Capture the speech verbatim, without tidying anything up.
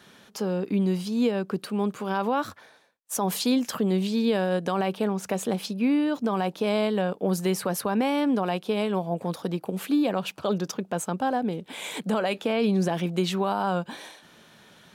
Une vie que tout le monde pourrait avoir, sans filtre, une vie dans laquelle on se casse la figure, dans laquelle on se déçoit soi-même, dans laquelle on rencontre des conflits. Alors, je parle de trucs pas sympas là, mais dans laquelle il nous arrive des joies